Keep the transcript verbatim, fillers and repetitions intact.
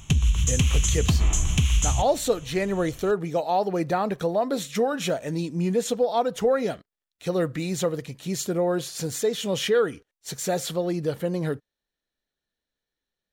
in Poughkeepsie. Now, also January third, we go all the way down to Columbus, Georgia, in the Municipal Auditorium. Killer Bees over the Conquistadors. Sensational Sherry successfully defending her